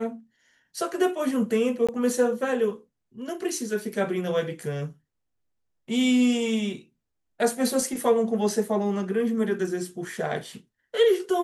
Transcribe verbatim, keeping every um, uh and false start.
Só que depois de um tempo eu comecei a, velho, não precisa ficar abrindo a webcam. E as pessoas que falam com você falam na grande maioria das vezes por chat. Eles estão